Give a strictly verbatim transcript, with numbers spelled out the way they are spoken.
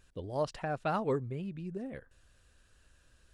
The lost half hour may be there.